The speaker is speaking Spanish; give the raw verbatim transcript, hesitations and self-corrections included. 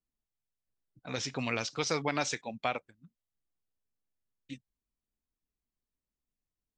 Algo así como las cosas buenas se comparten, ¿no? Y-